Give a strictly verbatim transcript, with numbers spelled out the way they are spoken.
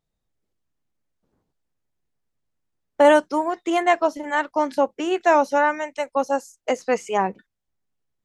Pero tú tiendes a cocinar con sopita o solamente en cosas especiales.